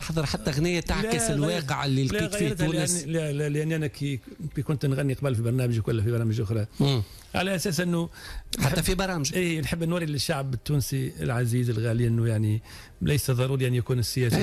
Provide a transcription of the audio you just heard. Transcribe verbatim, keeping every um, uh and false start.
حضر حتى اغنيه تعكس الواقع اللي لقيت فيه تونس. لا لا لاني انا كي كنت نغني قبل في برنامجك ولا في برامج اخرى مم. على اساس انه حتى في برامج اي نحب نوري للشعب التونسي العزيز الغالي انه يعني ليس ضروري ان يكون السياسي